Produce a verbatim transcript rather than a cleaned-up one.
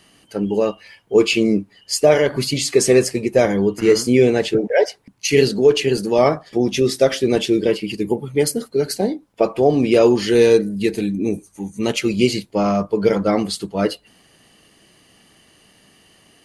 Там была очень старая акустическая советская гитара. Вот я с нее начал играть. Через год, через два получилось так, что я начал играть в каких-то группах местных в Казахстане. Потом я уже где-то ну, начал ездить по, по городам, выступать.